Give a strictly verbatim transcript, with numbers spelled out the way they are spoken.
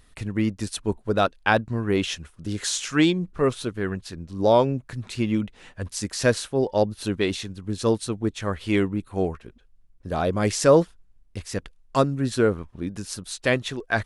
can read this book without admiration for the extreme perseverance and long continued and successful observation, the results of which are here recorded. And I myself accept unreservedly the substantial